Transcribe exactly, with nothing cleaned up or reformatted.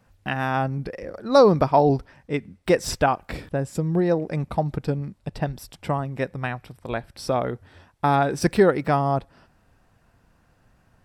And lo and behold, it gets stuck. There's some real incompetent attempts to try and get them out of the lift. So, uh, security guard